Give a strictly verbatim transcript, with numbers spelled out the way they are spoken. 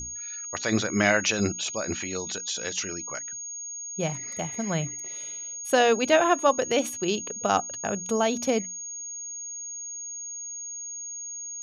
For things like merging, splitting fields, it's it's really quick. Yeah, definitely. So we don't have Robert this week, but I was delighted